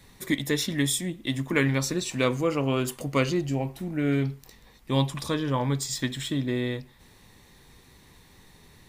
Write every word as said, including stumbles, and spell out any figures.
Sauf que Itachi le suit, et du coup, la lumière céleste, tu la vois genre euh, se propager durant tout le, durant tout le trajet. Genre en mode, s'il se fait toucher, il est.